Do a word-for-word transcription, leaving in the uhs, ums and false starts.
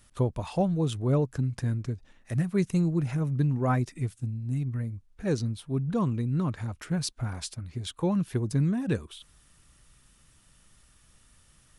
For Pahom was well contented, and everything would have been right if the neighboring peasants would only not have trespassed on his cornfields and meadows.